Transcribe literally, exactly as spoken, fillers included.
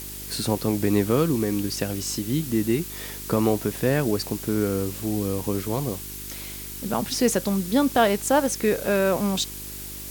que ce soit en tant que bénévole ou même de service civique, d'aider? Comment on peut faire? Où est-ce qu'on peut euh, vous euh, rejoindre? Et ben en plus, ça tombe bien de parler de ça parce que euh, on